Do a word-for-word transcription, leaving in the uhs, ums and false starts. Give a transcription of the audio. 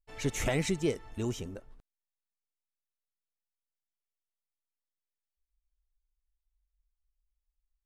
是全世界流行的。